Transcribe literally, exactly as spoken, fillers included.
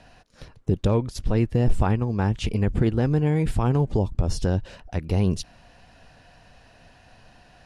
The Dogs played their final match in a preliminary final blockbuster against